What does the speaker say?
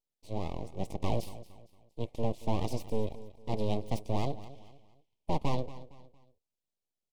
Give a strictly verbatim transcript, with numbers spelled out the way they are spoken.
ciudades de nuestro país, incluso asistir allí al festival teatral